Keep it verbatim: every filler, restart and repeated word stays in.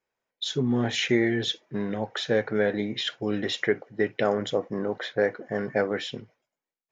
Summa shares Nooksack Valley School District with the towns of Nooksack and Everson.